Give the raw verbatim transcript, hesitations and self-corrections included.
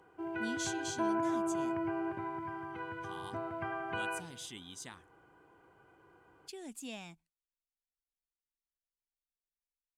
您试试那件。好，我再试一下。这件。